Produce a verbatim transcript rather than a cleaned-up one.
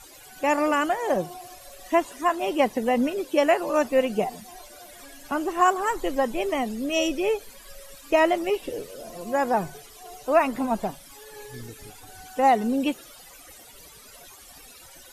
yaralanıb, xəstəxanaya gətirilər, milisiyələr ona görə gəlir. Ancaq hal-hazırda deməm, meydi gəlinmiş rada, o enkamata. Bəli, Mingəçevir.